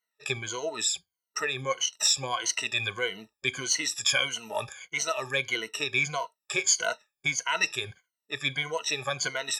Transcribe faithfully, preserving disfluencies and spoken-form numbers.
Anakin was always pretty much the smartest kid in the room because he's the chosen one. He's not a regular kid. He's not Kitster. He's Anakin. If you'd been watching Phantom Menace